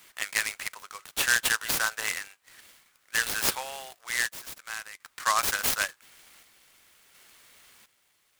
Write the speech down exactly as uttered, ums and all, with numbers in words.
and getting people to go to church every Sunday, and there's this whole weird systematic process that